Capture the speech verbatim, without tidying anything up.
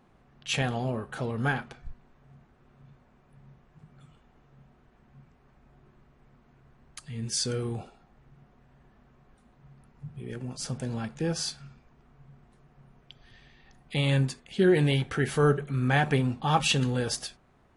channel or color map. And so maybe I want something like this. And here in the preferred mapping option list,